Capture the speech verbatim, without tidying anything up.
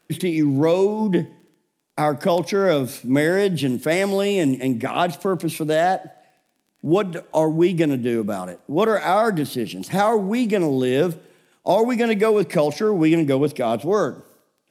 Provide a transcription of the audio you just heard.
to erode our culture of marriage and family and, and God's purpose for that, what are we going to do about it? What are our decisions? How are we going to live? Are we going to go with culture? Or are we going to go with God's word?